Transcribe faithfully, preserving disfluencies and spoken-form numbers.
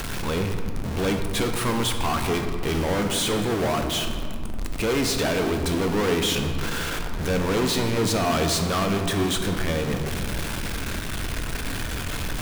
Blake took from his pocket a large silver watch, gazed at it with deliberation, then raising his eyes, nodded to his companion.